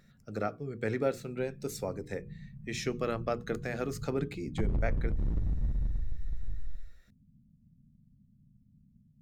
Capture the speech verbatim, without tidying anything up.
अगर आप हमें पहली बार सुन रहे हैं तो स्वागत है। इस शो पर हम बात करते हैं हर उस खबर की जो इम्पैक्ट करती है